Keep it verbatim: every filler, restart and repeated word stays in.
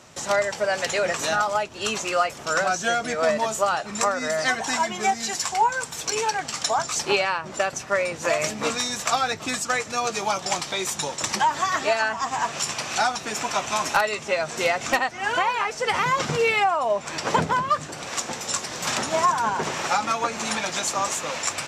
It's harder for them to do it. It's yeah. not like easy like for us to do it. It's a lot harder. I mean, that's just horrible. three hundred bucks. Yeah, that's crazy. In Belize, all the kids right now, they want to go on Facebook. Yeah. I have a Facebook account. I do too. Yeah. Hey, I should add you. Yeah. I have my email address also.